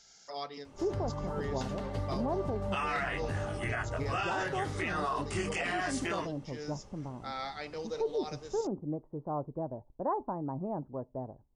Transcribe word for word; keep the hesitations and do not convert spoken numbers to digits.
audience is curious about. Alright, you got the bug, you're feeling all kick-ass, feeling... Uh, I know that a lot of this... It's thrilling to mix this all together, but I find my hands work better.